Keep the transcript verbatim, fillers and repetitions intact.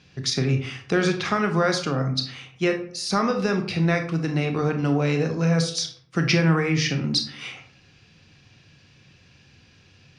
City. There's a ton of restaurants, yet some of them connect with the neighborhood in a way that lasts for generations.